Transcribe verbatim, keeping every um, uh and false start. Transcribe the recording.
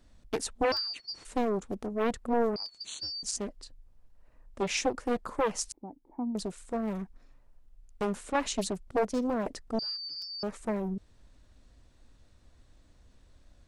its watch filled with the red glory of the sunset. They shook their crests like tongues of fire, then flashes of bloody light glowed in their frames.